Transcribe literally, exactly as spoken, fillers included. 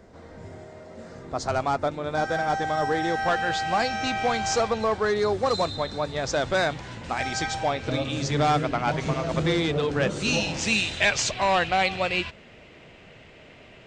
Pasalamatan muna natin ang ating mga radio partners. ninety point seven Love Radio, one oh one point one Yes F M, ninety-six point three Easy Rock, at ang ating mga kapatid over at D Z S R nine one eight.